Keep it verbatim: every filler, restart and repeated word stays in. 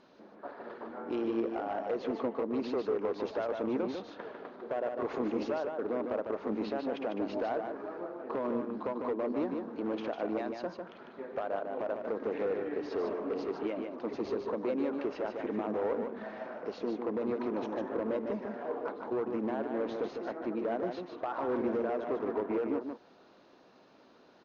y uh, es un compromiso de los Estados Unidos para profundizar, perdón, para profundizar nuestra amistad con, con Colombia y nuestra alianza para, para proteger ese, ese bien. Entonces el convenio que se ha firmado hoy es un convenio que nos compromete a coordinar nuestras actividades bajo el liderazgo del gobierno